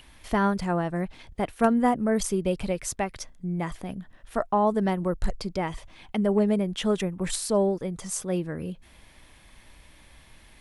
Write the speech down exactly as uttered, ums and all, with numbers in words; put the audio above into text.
found, however, that from that mercy they could expect nothing, for all the men were put to death, and the women and children were sold into slavery.